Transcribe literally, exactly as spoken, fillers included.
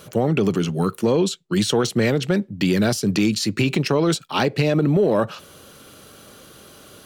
Form delivers workflows, resource management, D N S and D H C P controllers, I PAM, and more,